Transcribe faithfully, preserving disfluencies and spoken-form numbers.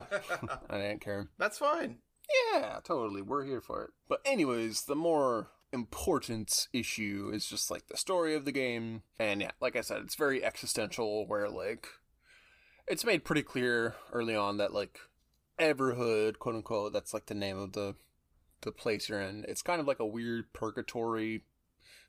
I didn't care. That's fine. Yeah, totally. We're here for it. But anyways, the more important issue is just, like, the story of the game. And yeah, like I said, it's very existential, where, like, it's made pretty clear early on that, like, Everhood, quote unquote, that's, like, the name of the, the place you're in. It's kind of like a weird purgatory